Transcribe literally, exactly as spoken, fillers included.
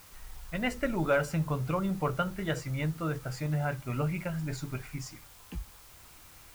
En este lugar se encontró un importante yacimiento de estaciones arqueológicas de superficie.